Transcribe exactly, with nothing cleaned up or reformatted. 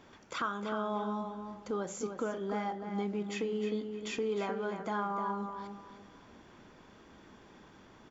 tunnel to a secret lab, maybe three three levels down.